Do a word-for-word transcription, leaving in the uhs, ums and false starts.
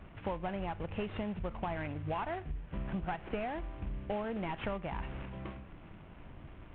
for running applications requiring water, compressed air, or natural gas.